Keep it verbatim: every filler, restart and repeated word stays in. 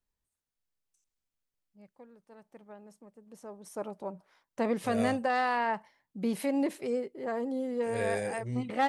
هي كل تلات ارباع الناس ماتت بسبب السرطان. طب الفنان اه. ده بيفن في ايه يعني؟ آه، آه، م- بيغني